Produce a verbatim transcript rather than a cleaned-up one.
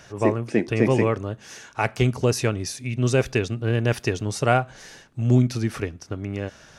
valem, sim, sim, têm sim, valor, sim. não é? Há quem colecione isso. E nos N F Ts, N F Ts não será muito diferente, na minha,